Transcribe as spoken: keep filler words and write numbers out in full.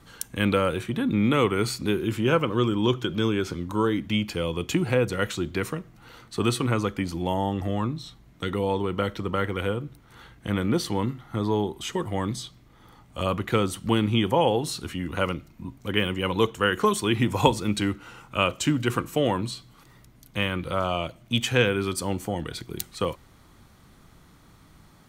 And uh, if you didn't notice, if you haven't really looked at Nilius in great detail, the two heads are actually different. So this one has like these long horns that go all the way back to the back of the head. And then this one has little short horns uh, because when he evolves, if you haven't, again, if you haven't looked very closely, he evolves into uh, two different forms. And uh, each head is its own form, basically. So